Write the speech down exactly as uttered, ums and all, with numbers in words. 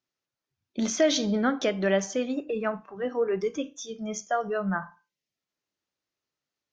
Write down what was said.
Il s'agit d'une enquête de la série ayant pour héros le détective Nestor Burma.